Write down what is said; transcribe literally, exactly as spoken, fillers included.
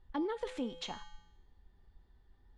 Another feature.